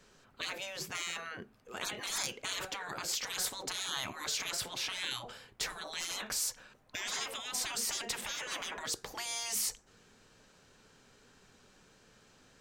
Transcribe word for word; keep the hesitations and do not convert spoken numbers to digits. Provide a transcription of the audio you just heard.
I've used them at night after a stressful day or a stressful show to relax. I've also said to family members, please